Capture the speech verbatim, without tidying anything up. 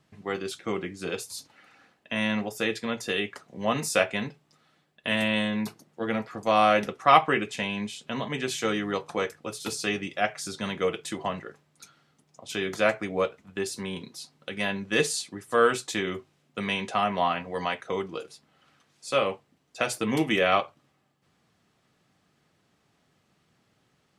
where this code exists, and we'll say it's going to take one second, and we're going to provide the prop rate of change. And let me just show you real quick. Let's just say the X is going to go to two hundred. I'll show you exactly what this means. Again, this refers to the main timeline where my code lives. So, test the movie out.